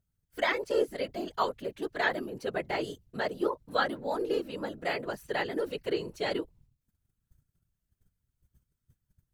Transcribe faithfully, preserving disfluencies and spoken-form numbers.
Franchise retail అవుట్లెట్లు ప్రారంభించబడ్డాయి మరియు వారు only Vimal brand వస్త్రాలను విక్రయించారు.